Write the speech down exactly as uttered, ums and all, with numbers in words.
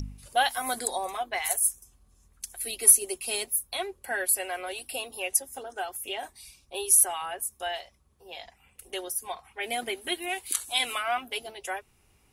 But I'm going to do all my best for you can see the kids in person. I know you came here to Philadelphia and you saw us, but yeah, they were small. Right now they're bigger, and Mom, they're going to drive